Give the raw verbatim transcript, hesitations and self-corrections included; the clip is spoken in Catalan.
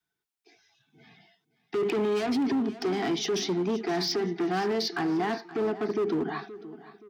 Perquè no hi hagi dubte, això s'indica set vegades al llarg de la partitura.